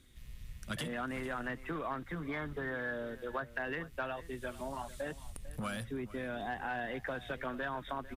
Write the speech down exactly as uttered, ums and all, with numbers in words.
Okay. Et on, est, on, a tout, on tout vient de, de West Allen, dans l'Ordre des Amont, en fait. Ouais. On a tout été à, à école secondaire ensemble, puis